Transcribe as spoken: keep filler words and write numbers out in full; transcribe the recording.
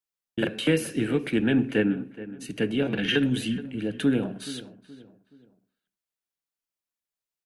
La pièce évoque les mêmes thèmes, c'est-à-dire la jalousie et la tolérance.